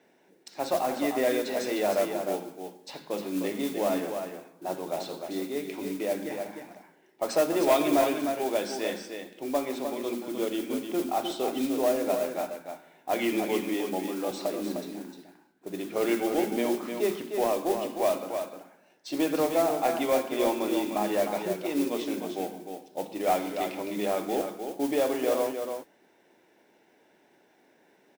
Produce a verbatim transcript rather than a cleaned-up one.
가서 아기에 대하여 자세히 알아보고 찾거든 내게 구하여 나도 가서 그에게 경배하게 하라. 박사들이 왕의 말을 듣고 갈새 동방에서 보던 구절이 문득 앞서 인도하여 가다가 아기 있는 곳 위에 머물러 서 있는지라. 그들이 별을 보고 매우 크게 기뻐하고 기뻐하더라. 집에 들어가 아기와 그의 어머니 마리아가 함께 있는 것을 보고 엎드려 아기께 경배하고 구비압을 열어